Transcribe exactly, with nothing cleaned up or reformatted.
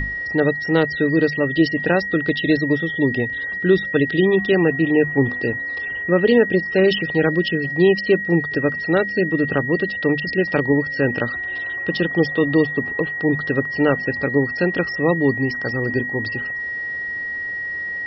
на вакцинацию выросла в десять раз только через госуслуги, плюс в поликлинике мобильные пункты. Во время предстоящих нерабочих дней все пункты вакцинации будут работать, в том числе в торговых центрах. Подчеркну, что доступ в пункты вакцинации в торговых центрах свободный, сказал Игорь Кобзев.